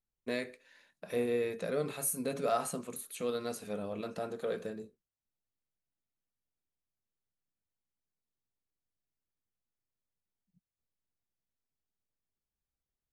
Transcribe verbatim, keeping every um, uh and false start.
هناك. إيه تقريبا حاسس ان ده تبقى احسن فرصة شغل ان انا اسافرها، ولا انت عندك رأي تاني؟